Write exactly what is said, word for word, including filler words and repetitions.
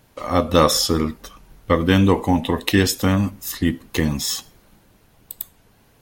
a Dasselt, perdendo contro Kirsten Flipkens.